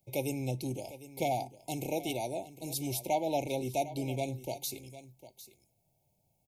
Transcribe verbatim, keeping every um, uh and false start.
decadent natura que, en retirada, ens mostrava la realitat d'un hivern pròxim.